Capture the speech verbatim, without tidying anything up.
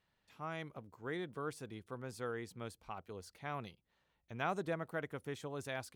time of great adversity for Missouri's most populous county. And now the Democratic official is asking